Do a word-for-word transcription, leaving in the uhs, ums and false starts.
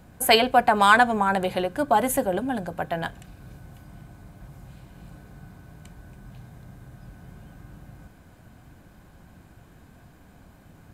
செயல்பட்ட மாணவ மாணவிகளுக்கு பரிசுகளும் வழங்கப்பட்டன.